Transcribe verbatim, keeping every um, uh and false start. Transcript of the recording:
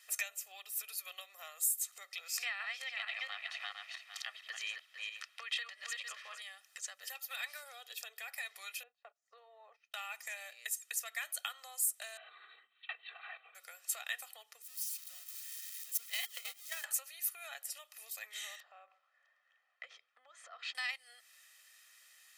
Ich bin ganz froh, dass du das übernommen hast. Wirklich. Ja, hab ich sehr gerne gemacht. Habe ich busy Bullshit in das Mikrofon hier gesammelt. Ich habe es mir angehört, ich fand gar kein Bullshit. Ich habe so starke... Es, es war ganz anders. Äh, es war einfach nordbewusst wieder. Also, Ehrlich? Ja, so wie früher, als ich nordbewusst angehört habe. Ich muss auch schneiden...